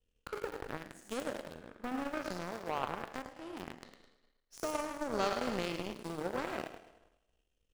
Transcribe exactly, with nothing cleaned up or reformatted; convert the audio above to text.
That's good, when there was no water at hand. So the lovely maiden flew away.